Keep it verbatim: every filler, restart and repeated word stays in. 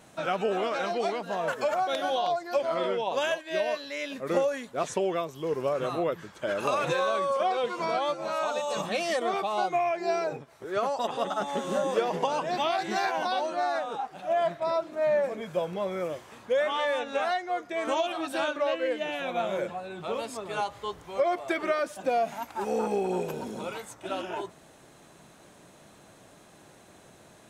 Jag vågar, jag vågar fan inte. Upp Johan, upp Johan. Vad är det lill pojk? Jag såg hans lurvar, jag vågar inte tävla. Ja, det är lugnt, lugnt. Ja, lite mer fan. Upp magen! Ja. Ja. Det är fan med! Får ni damma nu då? Det är med! En gång till! Har vi så en bra bild? Har du skrattat för? Upp till bröstet! Har du skrattat?